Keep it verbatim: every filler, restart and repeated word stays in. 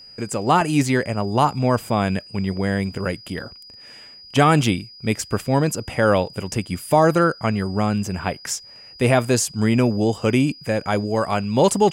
but it's a lot easier and a lot more fun when you're wearing the right gear. Janji makes performance apparel that'll take you farther on your runs and hikes. They have this merino wool hoodie that I wore on multiple